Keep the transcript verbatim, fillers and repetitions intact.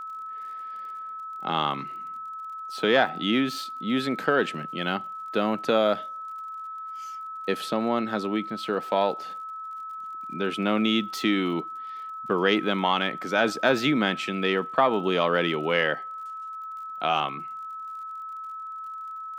Um, so yeah, use use encouragement. You know, don't. Uh, if someone has a weakness or a fault, there's no need to berate them on it, because as as you mentioned, they are probably already aware. Um.